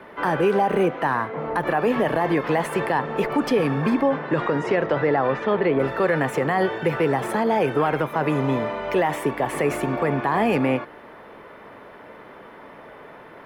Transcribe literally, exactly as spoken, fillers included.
Adela Reta. A través de Radio Clásica, escuche en vivo los conciertos de la Voz-Odre y el Coro Nacional desde la Sala Eduardo Fabini. Clásica seiscientos cincuenta A M.